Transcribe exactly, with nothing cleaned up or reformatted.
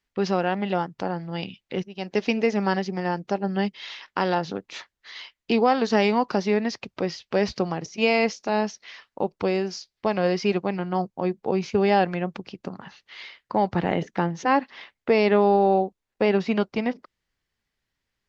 Pues ahora me levanto a las nueve. El siguiente fin de semana, si me levanto a las nueve, a las ocho. Igual, o sea, hay en ocasiones que pues puedes tomar siestas o puedes, bueno, decir, bueno, no, hoy, hoy sí voy a dormir un poquito más, como para descansar, pero, pero si no tienes